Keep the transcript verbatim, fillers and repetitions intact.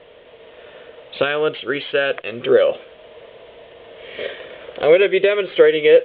Silence, reset, and drill. I'm going to be demonstrating it